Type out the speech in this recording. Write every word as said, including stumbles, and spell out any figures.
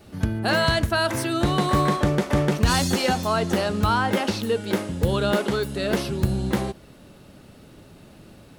Hör einfach zu. Kneift dir heute mal der Schlippi oder drückt der Schuh?